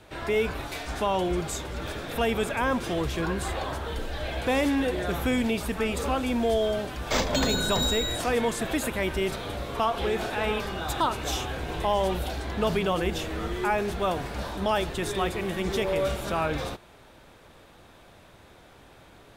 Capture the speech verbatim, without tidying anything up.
Big, bold flavours and portions. Then the food needs to be slightly more exotic, slightly more sophisticated, but with a touch of knobby knowledge. And, well, Mike just likes anything chicken, so...